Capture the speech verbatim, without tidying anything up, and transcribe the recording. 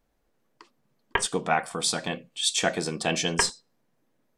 Let's go back for a second, just check his intentions.